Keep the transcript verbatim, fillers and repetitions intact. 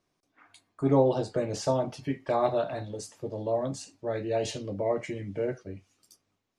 Goodall has been a scientific data analyst for the Lawrence Radiation Laboratory in Berkeley.